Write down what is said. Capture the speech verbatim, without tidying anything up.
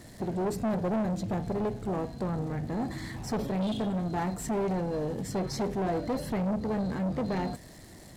ఇక్కడ చూస్తున్నారు కదా మంచిగా అక్రిలిక్ క్లాత్తో అనమాట. సో ఫ్రంట్ మనం బ్యాక్ సైడ్ స్వెట్ షర్ట్లో అయితే ఫ్రంట్ వన్ అంటే బ్యాక్